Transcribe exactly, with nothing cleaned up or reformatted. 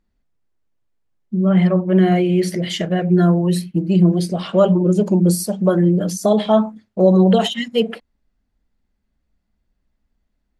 والله ربنا يصلح شبابنا ويهديهم ويصلح أحوالهم ويرزقهم بالصحبة الصالحة. هو موضوع شائك.